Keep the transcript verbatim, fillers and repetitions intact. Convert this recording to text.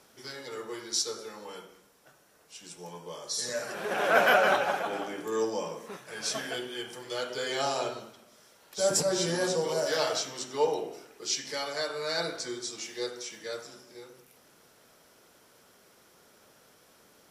And everybody just sat there and went, she's one of us. Yeah. We'll leave her alone. And, she, and, and from that day on, that's she, how you handle that. Yeah, she was gold. But she kind of had an attitude, so she got, she got the, you know.